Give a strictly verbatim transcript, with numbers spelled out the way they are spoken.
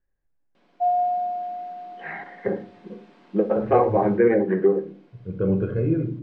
لا صعب عندنا يعني دلوقتي. انت متخيل